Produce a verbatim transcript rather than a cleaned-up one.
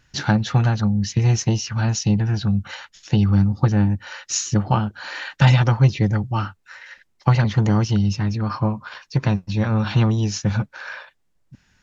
传出那种谁谁谁喜欢谁的这种绯闻或者实话，大家都会觉得哇，好想去了解一下，就好，就感觉嗯很有意思。